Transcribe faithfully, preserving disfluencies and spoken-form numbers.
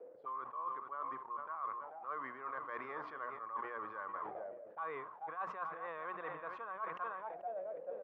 sobre todo que puedan disfrutar, ¿no? Y vivir una experiencia en la gastronomía de Villa de Merlo. Javi, gracias, eh, obviamente la invitación acá que está acá.